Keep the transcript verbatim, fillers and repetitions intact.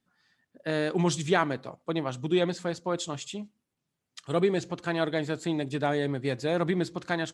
umożliwiamy to, ponieważ budujemy swoje społeczności, robimy spotkania organizacyjne, gdzie dajemy wiedzę, robimy spotkania